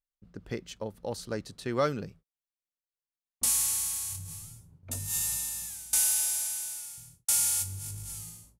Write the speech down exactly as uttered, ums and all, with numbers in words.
the pitch of oscillator two only.